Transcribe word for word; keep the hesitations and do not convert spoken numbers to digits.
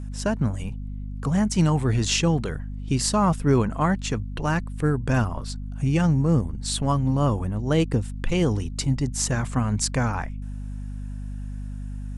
Suddenly, glancing over his shoulder, he saw through an arch of black fir boughs a young moon swung low in a lake of palely tinted saffron sky.